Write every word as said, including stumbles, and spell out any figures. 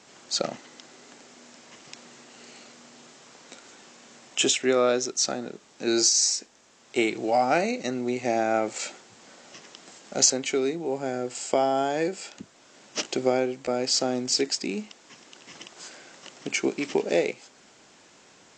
So, just realized that sine is eight y, and we have, essentially, we'll have five divided by sine sixty, which will equal a.